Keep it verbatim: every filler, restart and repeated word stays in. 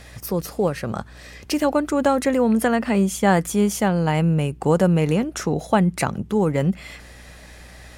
做错什么。这条关注到这里，我们再来看一下接下来美国的美联储换掌舵人。